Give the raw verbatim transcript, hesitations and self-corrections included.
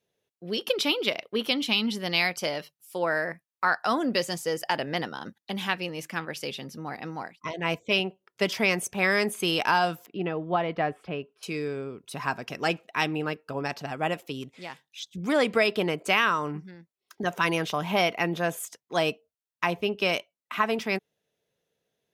we can change it. We can change the narrative for our own businesses at a minimum and having these conversations more and more. And I think the transparency of, you know, what it does take to to have a kid. Like, I mean, like going back to that Reddit feed, yeah, really breaking it down, mm-hmm. the financial hit, and just like, I think it having trans